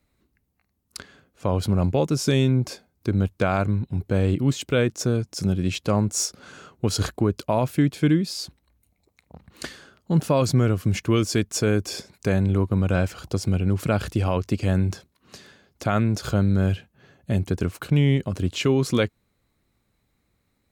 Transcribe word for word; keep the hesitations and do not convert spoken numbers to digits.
Falls wir am Boden sind, tun wir die Arme und Beine ausspreizen zu einer Distanz, die sich gut anfühlt für uns. Und falls wir auf dem Stuhl sitzen, dann schauen wir einfach, dass wir eine aufrechte Haltung haben. Die Hände können wir entweder auf die Knie oder in die Schoß legen.